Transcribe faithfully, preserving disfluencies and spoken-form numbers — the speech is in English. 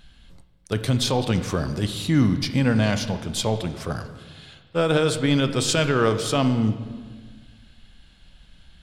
The consulting firm, the huge international consulting firm that has been at the center of some